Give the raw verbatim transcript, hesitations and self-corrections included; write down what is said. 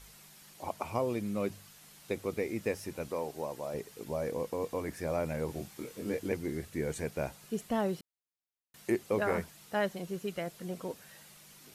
hallinnoitteko te itse sitä touhua vai, vai oliko siellä aina joku le- levyyhtiö setä? Siis täysin. I, okay. Joo, täysin siis itse, että niinku,